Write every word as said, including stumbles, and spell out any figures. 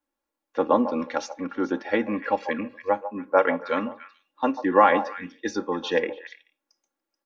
The London cast included Hayden Coffin, Ratton Barrington, Huntley Wright and Isabel Jay.